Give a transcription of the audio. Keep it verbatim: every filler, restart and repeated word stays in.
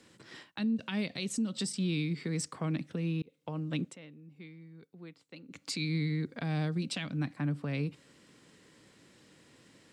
And I, it's not just you who is chronically on LinkedIn who would think to uh, reach out in that kind of way.